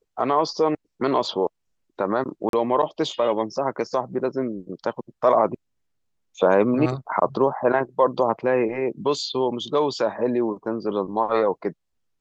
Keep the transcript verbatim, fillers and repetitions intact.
انا اصلا من اسوان. تمام، ولو ما رحتش فلو بنصحك يا صاحبي لازم تاخد الطلعه دي. فاهمني؟ اه. هتروح هناك برضو هتلاقي ايه، بص هو مش جو ساحلي وتنزل المايه وكده.